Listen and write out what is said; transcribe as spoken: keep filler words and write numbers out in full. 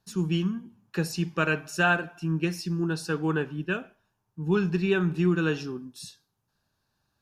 Sovint que si per atzar tinguéssim una segona vida, voldríem viure-la junts.